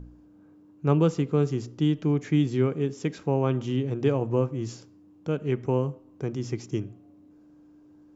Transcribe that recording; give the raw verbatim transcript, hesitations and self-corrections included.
number sequence is T two three zero eight six four one G and date of birth is third April twenty sixteen